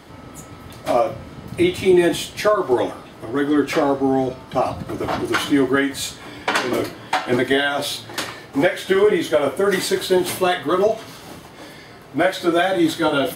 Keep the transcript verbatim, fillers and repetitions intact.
Uh, eighteen inch charbroiler, a regular charbroil top with the, with the steel grates and the, and the gas. Next to it, he's got a thirty-six inch flat griddle. Next to that, he's got a